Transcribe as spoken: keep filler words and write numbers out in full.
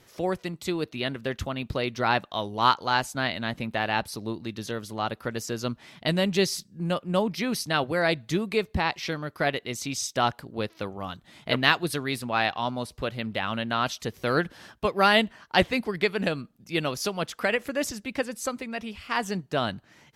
fourth and two at the end of their twenty-play drive a lot last night, and I think that absolutely deserves a lot of criticism. And then just no, no juice. Now, where I do give Pat Shurmur credit is he's stuck with the run, and that was a reason why I almost put him down a notch to third. But Ryan, I think we're giving him, you know, so much credit for this is because it's something that he hasn't done